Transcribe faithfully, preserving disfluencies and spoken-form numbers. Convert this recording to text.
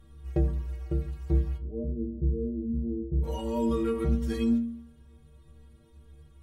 All the living things